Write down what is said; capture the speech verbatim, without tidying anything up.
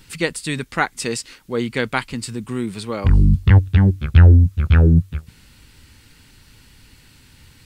Forget to do the practice where you go back into the groove as well.